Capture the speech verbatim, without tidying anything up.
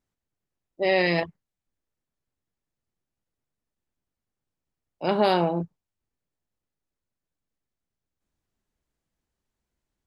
É, aham.